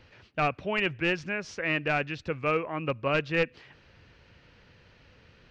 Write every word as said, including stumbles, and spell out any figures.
Uh, point of business, and uh, just to vote on the budget.